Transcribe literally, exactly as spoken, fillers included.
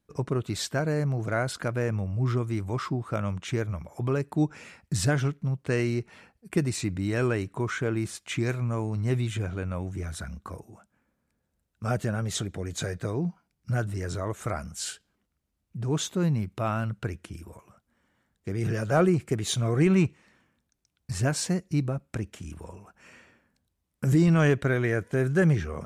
oproti starému vráskavému mužovi v ošúchanom čiernom obleku, zažltnutej, kedysi bielej košeli s čiernou nevyžehlenou viazankou. Máte na mysli policajtov? Nadviazal Franc. Dôstojný pán prikývol. Keby hľadali, keby snorili, zase iba prikývol. Víno je preliaté v demižóne.